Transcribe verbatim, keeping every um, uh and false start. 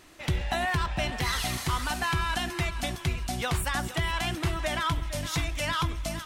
Up and down on my body, make me feel your size, daddy, move it on, shake it on.